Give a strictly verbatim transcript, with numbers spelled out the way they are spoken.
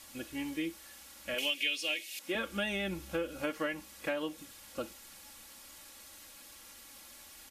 in the community. And one girl's like, yep, yeah, me and her, her friend, Caleb. Like,